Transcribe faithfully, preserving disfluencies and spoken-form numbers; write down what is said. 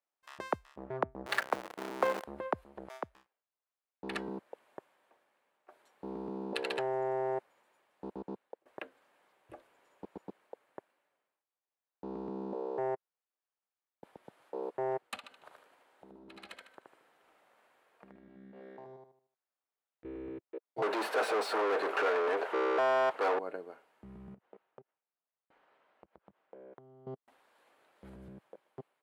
What this doesn't sound like a clarinet, but whatever.